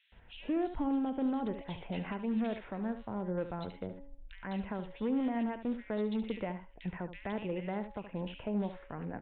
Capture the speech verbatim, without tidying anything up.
Hereupon Mother nodded at him, having heard from her father about it, and how three men had been frozen to death, and how badly their stockings came off from them.